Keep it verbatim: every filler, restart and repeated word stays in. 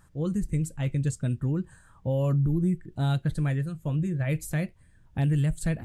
all these things I can just control or do the uh, customization from the right side and the left side.